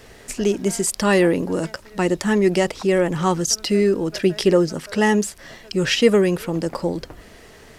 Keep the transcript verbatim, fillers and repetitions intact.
This is tiring work. By the time you get here and harvest two or three kilos of clams, you're shivering from the cold.